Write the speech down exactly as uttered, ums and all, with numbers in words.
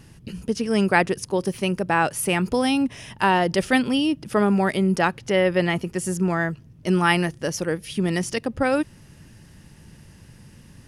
particularly in graduate school, to think about sampling uh, differently from a more inductive, and I think this is more in line with the sort of humanistic approach.